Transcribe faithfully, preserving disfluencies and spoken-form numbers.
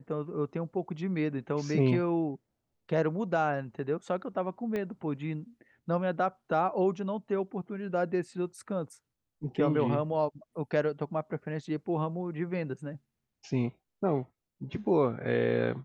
Então eu tenho um pouco de medo. Então meio que Sim. eu quero mudar, entendeu? Só que eu tava com medo, pô, de não me adaptar ou de não ter oportunidade desses outros cantos. Que é o meu Entendi. ramo, ó, eu quero, eu tô com uma preferência de ir pro ramo de vendas, né? Sim. Não, de boa. É,